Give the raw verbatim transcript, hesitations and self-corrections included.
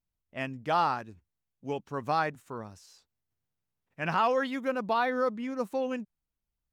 and God will provide for us. And how are you going to buy her a beautiful